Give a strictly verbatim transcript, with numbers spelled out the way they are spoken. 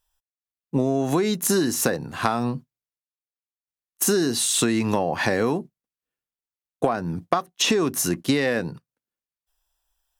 有位置成行，子随我後，關北秋之間，